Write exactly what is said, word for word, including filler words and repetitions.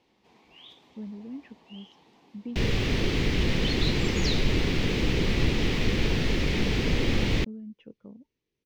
When the winter comes, bees ventricle